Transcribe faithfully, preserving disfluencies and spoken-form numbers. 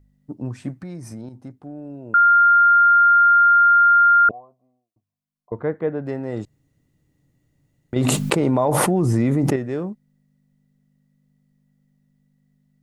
Um chipzinho, tipo. um- Qualquer queda de energia. Meio que queimar o fusível, entendeu?